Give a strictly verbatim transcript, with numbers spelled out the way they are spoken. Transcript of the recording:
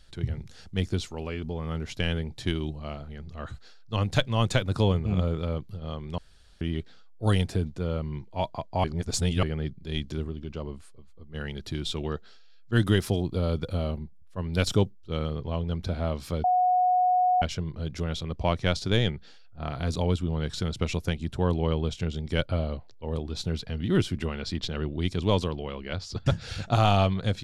to again make this relatable and understanding to uh, again, our non non-technical and mm. uh, uh, um, non-oriented um, audience. And they they did a really good job of, of, of marrying the two. So we're very grateful uh, um, from Netskope uh, allowing them to have uh, Hashim uh, join us on the podcast today. And uh, as always, we want to extend a special thank you to our loyal listeners and get uh, loyal listeners and viewers who join us each and every week, as well as our loyal guests. um, if